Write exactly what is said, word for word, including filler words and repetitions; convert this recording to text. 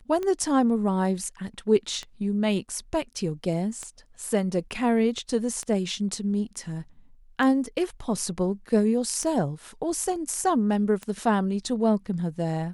When the time arrives at which you may expect your guest, send a carriage to the station to meet her, and if possible go yourself or send some member of the family to welcome her there.